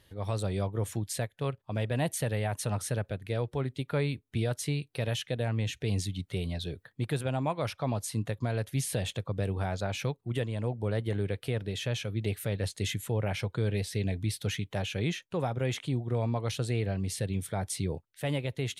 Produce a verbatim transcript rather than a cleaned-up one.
a hazai agrofood szektor, amelyben egyszerre játszanak szerepet geopolitikai, piaci, kereskedelmi és pénzügyi tényezők. Miközben a magas kamatszintek mellett visszaestek a beruházások, ugyanilyen okból egyelőre kérdéses a vidékfejlesztési források önrészének biztosítása is, továbbra is kiugróan magas az élelmiszerinfláció. Fenyegetést